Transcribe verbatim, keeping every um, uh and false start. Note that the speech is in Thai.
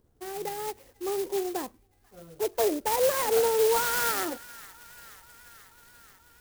ได้ได้มึงกูแบบกูตื่นเต้นแทนมึงว่ะ